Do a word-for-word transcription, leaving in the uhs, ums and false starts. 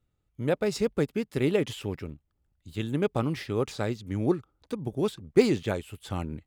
مےٚ پَزِہے پٔتۍمہِ ترٛیٚیہ لٹہِ سونٛچُن ییٚلہ نہٕ مےٚ پنُن شرٹ سائز میوٗل تہٕ بہٕ گوس بیٚیس جایہ سُہ ژھانٛڈنہِ۔